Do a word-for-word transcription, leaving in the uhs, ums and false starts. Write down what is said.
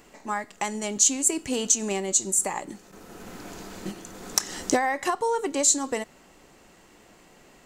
mark and then choose a page you manage instead. There are a couple of additional benefits.